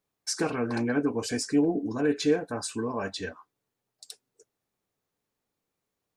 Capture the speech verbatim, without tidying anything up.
Ezkerraldean geratuko zaizkigu Udaletxea eta Zuloaga etxea.